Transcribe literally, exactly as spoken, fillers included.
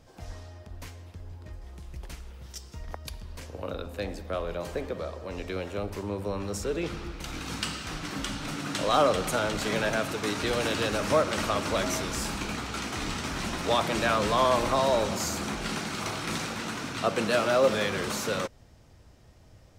One of the things you probably don't think about when you're doing junk removal in the city, a lot of the times you're gonna have to be doing it in apartment complexes, walking down long halls, up and down elevators, so